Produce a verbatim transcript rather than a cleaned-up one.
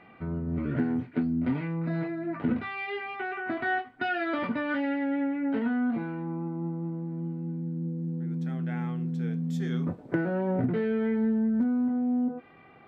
Bring the tone down to two.